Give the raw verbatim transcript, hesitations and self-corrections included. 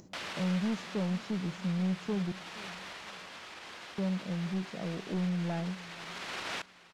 And this friendship is mutual between and enrich our own life.